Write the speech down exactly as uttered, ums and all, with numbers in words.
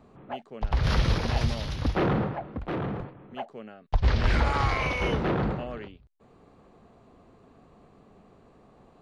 میکنم اعمال میکنم آری